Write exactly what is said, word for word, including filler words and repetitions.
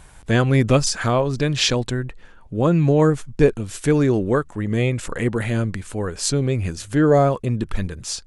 Family thus housed and sheltered, one more bit of filial work remained for Abraham before assuming his virile independence.